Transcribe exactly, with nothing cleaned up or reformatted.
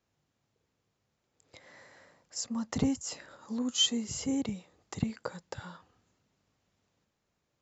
смотреть лучшие серии три кота